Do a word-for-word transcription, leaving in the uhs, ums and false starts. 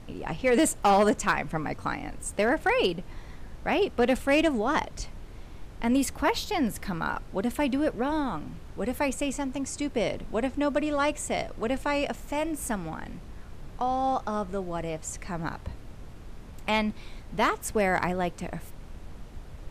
I hear this all the time from my clients. They're afraid, right? But afraid of what? And these questions come up. What if I do it wrong? What if I say something stupid? What if nobody likes it? What if I offend someone? All of the what ifs come up. And that's where I like to